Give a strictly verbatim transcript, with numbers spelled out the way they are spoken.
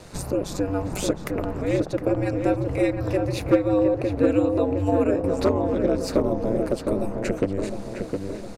Strasznie nam przykro. Jeszcze pamiętam, jak kiedyś śpiewało, kiedy rodą mury. To wygrać z Holandą, jaka szkoda. Przechodzisz, przechodzisz.